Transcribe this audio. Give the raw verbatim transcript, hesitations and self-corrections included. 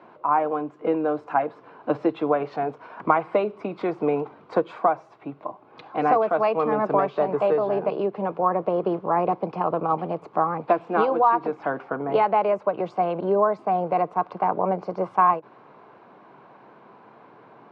Iowans in those types of situations. My faith teaches me to trust people. And so I with late-term abortion, they believe that you can abort a baby right up until the moment it's born. That's not you what walk, you just heard from me. Yeah, that is what you're saying. You are saying that it's up to that woman to decide.